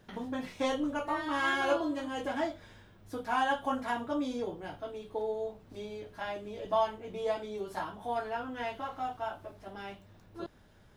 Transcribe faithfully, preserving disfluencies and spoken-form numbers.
มึงเป็นเฮดมึงก็ต้องมาแล้วมึงยังไงจะให้สุดท้ายแล้วคนทำก็มีอยู่เนี่ยก็มีกูมีใครมีไอ้บอลไอ้เบียร์มีอยู่สามคนแล้วไงก็ก็ก็ทำไม